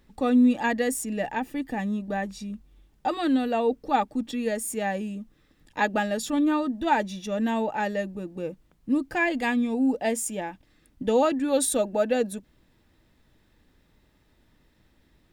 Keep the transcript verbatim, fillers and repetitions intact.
Kɔ nyui aɖe si le Afrikanyigba dzi. Emenɔlawo kua kutri ɣe sia ɣi. Agbalẽsrɔ̃nyawo doa dzidzɔ na wo ale gbegbe. Nu kae ganyo wu esia? Dɔwɔɖuiwo sɔgbɔ ɖe du